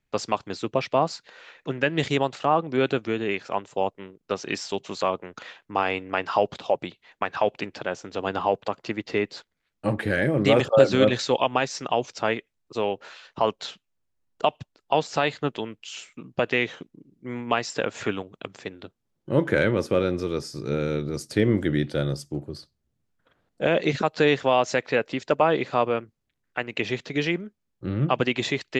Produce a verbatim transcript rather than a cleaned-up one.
Das macht mir super Spaß. Und wenn mich jemand fragen würde, würde ich antworten, das ist sozusagen mein, mein Haupthobby, mein Hauptinteresse, so meine Hauptaktivität, Okay, und die was, mich was, persönlich so am meisten aufzei so halt ab auszeichnet und bei der ich meiste Erfüllung empfinde. okay, was war denn so das, äh, das Themengebiet deines Buches? Äh, ich hatte, ich war sehr kreativ dabei. Ich habe eine Geschichte geschrieben, Mhm. aber die Geschichte